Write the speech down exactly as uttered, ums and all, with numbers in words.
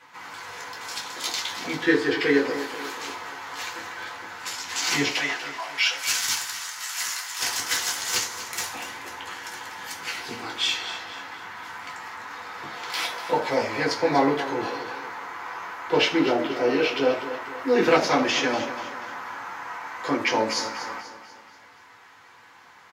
I tu jest jeszcze jeden. Jeszcze jeden mążek. Zobaczcie. Ok, więc pomalutku pośmigam tutaj jeszcze. No i wracamy się kończąc.